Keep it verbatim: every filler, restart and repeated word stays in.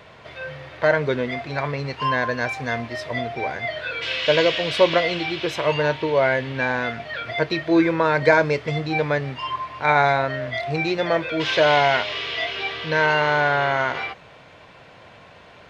Parang gano'n, yung pinakamainit na naranasan namin dito sa Cabanatuan. Talaga pong sobrang init dito sa Cabanatuan na pati po yung mga gamit na hindi naman um, hindi naman po siya na